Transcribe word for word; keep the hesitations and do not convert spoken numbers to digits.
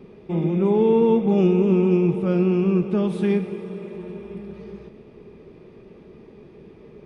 قلوب فانتصر